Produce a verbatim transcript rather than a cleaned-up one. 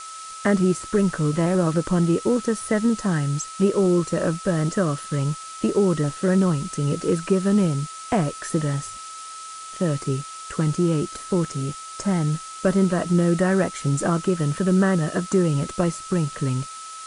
And he sprinkled thereof upon the altar seven times. The altar of burnt offering, the order for anointing it is given in Exodus thirty, twenty-eight to forty, ten, but in that no directions are given for the manner of doing it by sprinkling.